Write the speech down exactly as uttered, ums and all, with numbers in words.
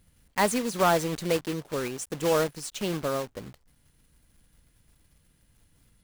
As he was rising to make inquiries, the door of his chamber opened.